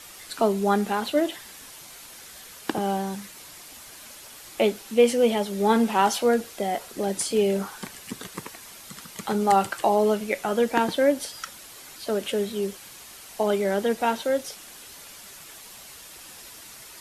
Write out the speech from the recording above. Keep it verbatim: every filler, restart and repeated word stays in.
It's called one password. Uh, it basically has one password that lets you unlock all of your other passwords. So it shows you all your other passwords.